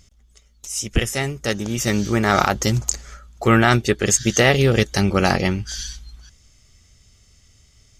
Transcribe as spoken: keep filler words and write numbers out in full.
Si presenta divisa in due navate, con un ampio presbiterio rettangolare.